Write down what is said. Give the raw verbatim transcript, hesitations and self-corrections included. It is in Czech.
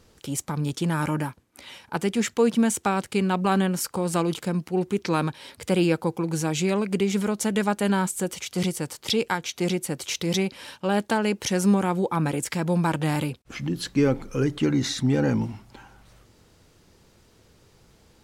tý z paměti národa. A teď už pojďme zpátky na Blanensko za Luďkem Pulpitlem, který jako kluk zažil, když v roce devatenáct set čtyřicet tři a čtyřicet čtyři létaly přes Moravu americké bombardéry. Vždycky, jak letěli směrem